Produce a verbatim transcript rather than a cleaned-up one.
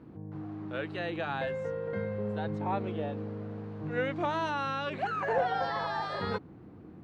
Okay guys, it's that time again. Group hug!